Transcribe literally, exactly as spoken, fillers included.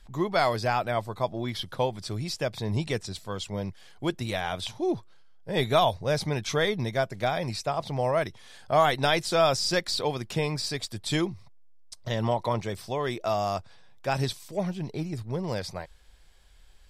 Grubauer's out now for a couple weeks with COVID, so he steps in. He gets his first win with the Avs. Whew. There you go. Last-minute trade, and they got the guy, and he stops him already. All right, Knights uh, six over the Kings, six to two. And Marc-Andre Fleury uh, got his four hundred eightieth win last night.